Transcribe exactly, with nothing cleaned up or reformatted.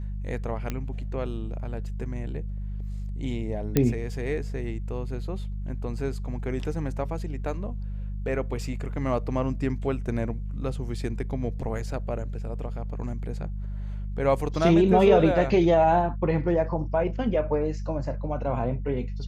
eh, trabajarle un poquito al, al H T M L y al sí. C S S y todos esos. Entonces como que ahorita se me está facilitando, pero pues sí creo que me va a tomar un tiempo el tener la suficiente como proeza para empezar a trabajar para una empresa. Pero afortunadamente... Sí, no, y ahorita la... que ya, por ejemplo, ya con Python ya puedes comenzar como a trabajar en proyectos